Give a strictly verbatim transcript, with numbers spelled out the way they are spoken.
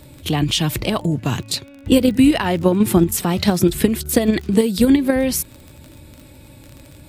Landschaft erobert. Ihr Debütalbum von zweitausendfünfzehn, The Universe,